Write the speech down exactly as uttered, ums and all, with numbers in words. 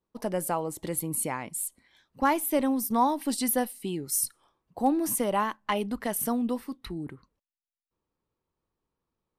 volta das aulas presenciais. Quais serão os novos desafios? Como será a educação do futuro?